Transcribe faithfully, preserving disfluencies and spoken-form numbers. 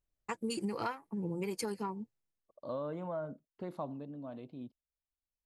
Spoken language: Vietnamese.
ác mịn nữa, ông có muốn bên đấy chơi không? Ờ nhưng mà thuê phòng bên ngoài đấy thì